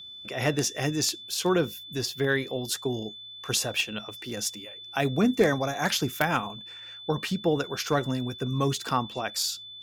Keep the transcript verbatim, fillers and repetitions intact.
I had this, I had this sort of this very old school perception of P S D A. I went there and what I actually found were people that were struggling with the most complex